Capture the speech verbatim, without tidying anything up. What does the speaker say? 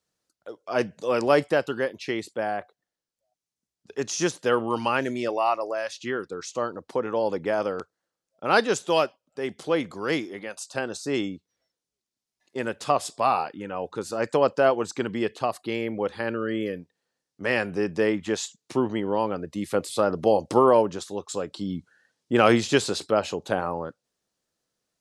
I I like that they're getting Chase back. It's just they're reminding me a lot of last year. They're starting to put it all together. And I just thought they played great against Tennessee in a tough spot, you know, because I thought that was going to be a tough game with Henry. And, man, did they just prove me wrong on the defensive side of the ball. Burrow just looks like he, you know, he's just a special talent.